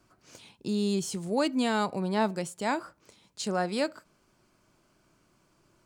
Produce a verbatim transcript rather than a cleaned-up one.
И сегодня у меня в гостях человек,